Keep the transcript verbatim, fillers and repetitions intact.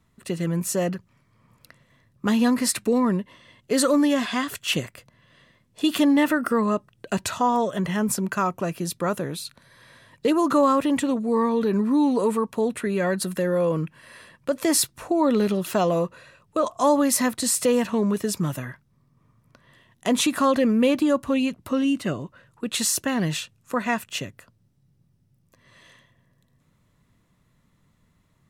looked at him and said, "My youngest born is only a half-chick. He can never grow up a tall and handsome cock like his brothers. They will go out into the world and rule over poultry yards of their own, but this poor little fellow will always have to stay at home with his mother." And she called him Medio Pollito, which is Spanish for half-chick.